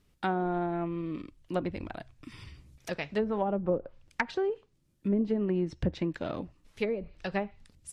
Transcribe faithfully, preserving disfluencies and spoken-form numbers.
Um, let me think about it. Okay. There's a lot of... Bo- Actually, Min Jin Lee's Pachinko. Period. Okay.